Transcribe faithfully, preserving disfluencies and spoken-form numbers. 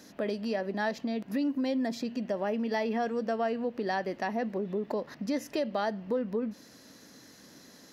पड़ेगी। अविनाश ने ड्रिंक में नशे की दवाई मिलाई है और वो दवाई वो पिला देता है बुलबुल को, जिसके बाद बुलबुल